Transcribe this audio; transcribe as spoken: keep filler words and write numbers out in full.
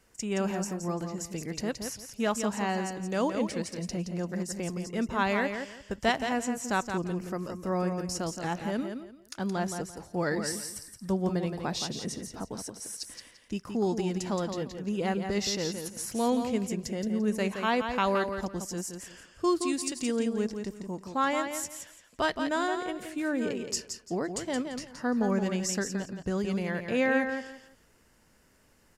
Theo has the world at his fingertips. He also has no interest in taking over his family's empire, but that hasn't stopped women from throwing themselves at him, unless, of course, the woman in question is his publicist. The cool, the intelligent, the ambitious Sloane Kensington, who is a high-powered publicist who's used to dealing with difficult clients, but none infuriate or tempt her more than a certain billionaire heir